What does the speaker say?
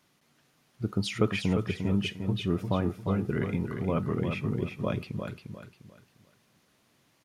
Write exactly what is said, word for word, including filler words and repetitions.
The construction of the hinge was refined further in collaboration with Viking.